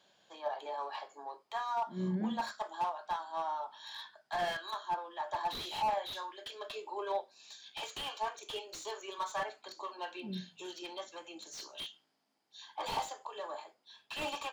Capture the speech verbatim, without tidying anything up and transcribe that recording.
عليها واحد المده ولا خطبها وعطاها مهر ولا عطاها شي حاجه ولا كما كيقولوا، حيت كاين فهمتي كاين بزاف ديال المصاريف كتكون ما بين جوج ديال الناس بعدين في الزواج على حسب كل واحد. كاين اللي